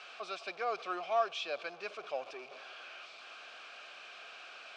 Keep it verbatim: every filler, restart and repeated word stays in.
Us to go through hardship and difficulty.